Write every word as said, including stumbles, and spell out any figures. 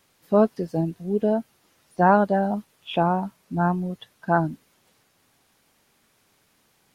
folgte sein Bruder Sardar Shah Mahmud Khan.